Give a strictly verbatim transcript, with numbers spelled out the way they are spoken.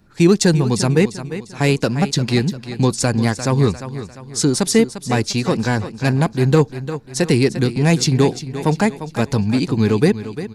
Khi bước chân vào một giám bếp hay tận mắt chứng kiến một dàn nhạc giao hưởng, sự sắp xếp bài trí gọn gàng, ngăn nắp đến đâu sẽ thể hiện được ngay trình độ, phong cách và thẩm mỹ của người đầu bếp.